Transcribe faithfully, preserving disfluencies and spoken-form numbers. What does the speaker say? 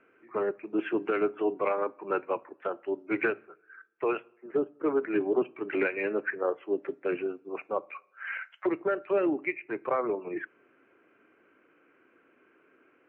което да се отделят за отбрана поне два процента от бюджета. Тоест за справедливо разпределение на финансовата тежест в НАТО. Според мен това е логично и правилно искане.